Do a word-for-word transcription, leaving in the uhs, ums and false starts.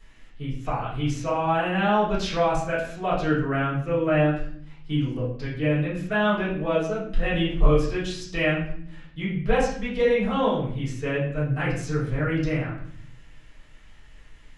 He thought he saw an albatross that fluttered round the lamp. He looked again and found it was a penny postage stamp. "You'd best be getting home," he said, "the nights are very damp."